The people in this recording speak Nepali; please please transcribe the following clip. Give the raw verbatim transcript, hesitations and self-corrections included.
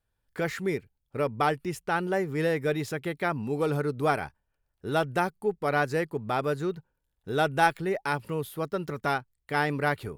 कश्मीर र बाल्टिस्तानलाई विलय गरिसकेका मुगलहरूद्वारा लद्दाखको पराजयको बावजुद लद्दाखले आफ्नो स्वतन्त्रता कायम राख्यो।